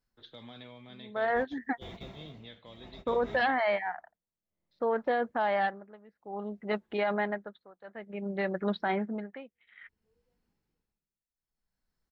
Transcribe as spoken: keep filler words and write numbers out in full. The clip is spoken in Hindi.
कुछ कमाने वमाने का बस कुछ है कि नहीं, या कॉलेज ही कर रही सोचा हो? है यार। सोचा था यार, मतलब स्कूल जब किया मैंने तब सोचा था कि मुझे मतलब साइंस मिलती